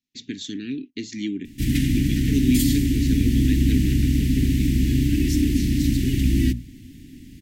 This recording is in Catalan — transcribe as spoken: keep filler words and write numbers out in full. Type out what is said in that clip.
És personal, és lliure i pot produir-se en qualsevol moment del mandat corporatiu.